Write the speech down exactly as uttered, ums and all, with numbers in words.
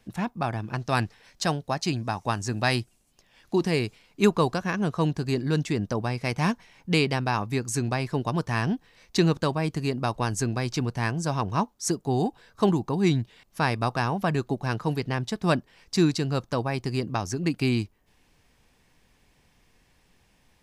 pháp bảo đảm an toàn trong quá trình bảo quản dừng bay. Cụ thể, yêu cầu các hãng hàng không thực hiện luân chuyển tàu bay khai thác để đảm bảo việc dừng bay không quá một tháng. Trường hợp tàu bay thực hiện bảo quản dừng bay trên một tháng do hỏng hóc, sự cố, không đủ cấu hình, phải báo cáo và được Cục Hàng không Việt Nam chấp thuận, trừ trường hợp tàu bay thực hiện bảo dưỡng định kỳ.